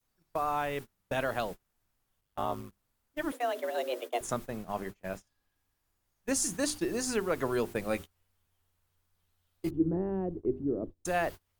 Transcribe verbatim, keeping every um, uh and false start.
by BetterHelp. Um, you ever feel like you really need to get something off your chest? This is this this is a, like a real thing. Like, if you're mad, if you're upset,